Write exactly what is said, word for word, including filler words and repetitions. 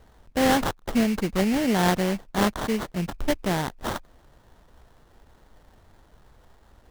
They asked him to bring a ladder, axes, and pickaxe.